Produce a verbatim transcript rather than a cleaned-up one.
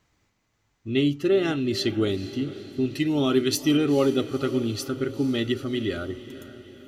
Nei tre anni seguenti continuò a rivestire ruoli da protagonista per commedie familiari.